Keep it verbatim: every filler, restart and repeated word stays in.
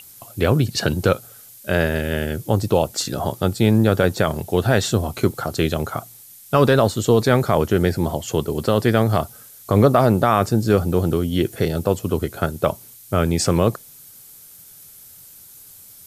聊里程的，呃，忘记多少集了哈。那今天要再讲国泰世华 Cube 卡这一张卡。那我得老实说，这张卡我觉得没什么好说的。我知道这张卡广告打很大，甚至有很多很多业配，然后到处都可以看得到。呃，你什么